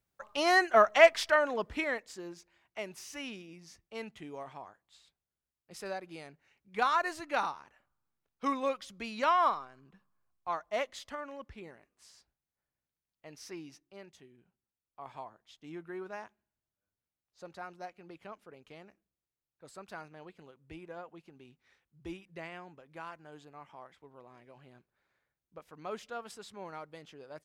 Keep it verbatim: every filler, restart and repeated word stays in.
in or external appearances and sees into our hearts. Let me say that again. God is a God who looks beyond our external appearance and sees into our hearts. Do you agree with that? Sometimes that can be comforting, can't it? Because sometimes, man, we can look beat up, we can be beat down, but God knows in our hearts we're relying on Him. But for most of us this morning, I would venture that that's